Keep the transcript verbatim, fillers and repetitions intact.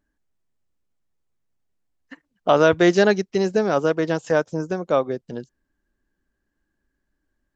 Azerbaycan'a gittiğinizde mi? Azerbaycan seyahatinizde mi kavga ettiniz?